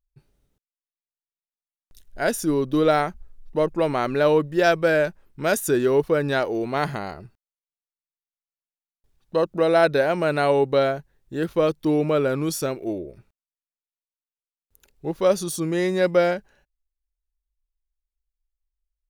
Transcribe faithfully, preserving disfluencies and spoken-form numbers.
Esi wòdo la, kpɔkplɔ mamlɛawo bia be mese yewoƒe nya o mahã. Kpɔkplɔ la ɖe eme na wo be yeƒe towo mele nu sem o. Woƒe susu mee nye be